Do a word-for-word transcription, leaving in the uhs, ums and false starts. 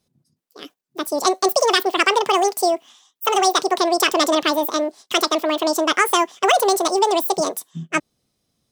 Yeah, that's huge. And, and speaking of asking for help, I'm going to put a link to some of the ways that people can reach out to Imagine Enterprises and contact them for more information. But also, I wanted to mention that you've been the recipient of